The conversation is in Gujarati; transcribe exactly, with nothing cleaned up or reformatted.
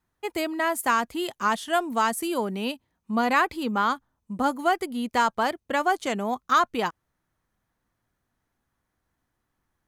તેમના સાથી આશ્રમવાસીઓને મરાઠીમાં ભગવદ ગીતા પર પ્રવચનો આપ્યા.